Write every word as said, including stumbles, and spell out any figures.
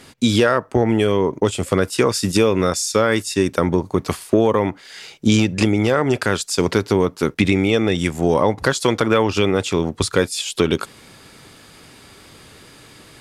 И я помню, очень фанател, сидел на сайте, и там был какой-то форум. И для меня, мне кажется, вот эта вот перемена его... А он, кажется, он тогда уже начал выпускать, что ли,